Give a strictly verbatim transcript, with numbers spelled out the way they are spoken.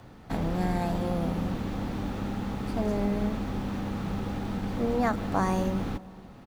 ไงฉันฉันอยากไป